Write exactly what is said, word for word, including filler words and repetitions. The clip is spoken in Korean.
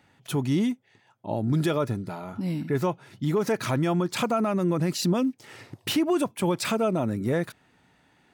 접촉이 어, 문제가 된다. 네. 그래서 이것의 감염을 차단하는 건 핵심은 피부 접촉을 차단하는 게